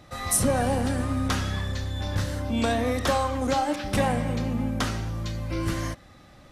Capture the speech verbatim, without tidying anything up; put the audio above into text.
เธอไม่ต้องรักกัน